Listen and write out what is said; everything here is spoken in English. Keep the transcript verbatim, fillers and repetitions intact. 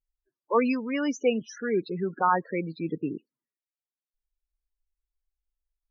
Or are you really staying true to who God created you to be?